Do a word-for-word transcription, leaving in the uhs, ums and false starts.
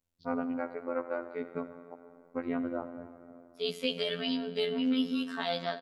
सादा मिला के बर्फ डाल के एकदम बढ़िया मजा आता है। तो इसे गर्मी गर्मी में ही खाया जाता है।